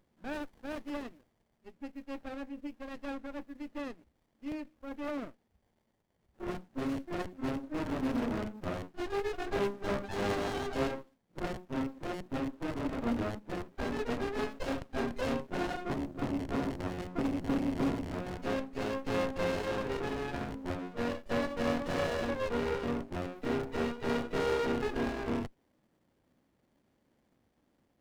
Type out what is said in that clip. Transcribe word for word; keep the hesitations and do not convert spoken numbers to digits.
Mercadienne, exécuté par la musique de la garde républicaine, Yves Odéon.